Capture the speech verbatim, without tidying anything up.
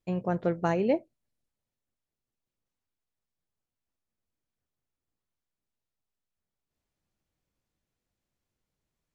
en cuanto al baile.